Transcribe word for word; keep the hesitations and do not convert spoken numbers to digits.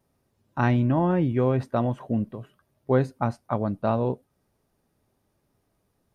Ainhoa y yo estamos juntos, pues has aguantado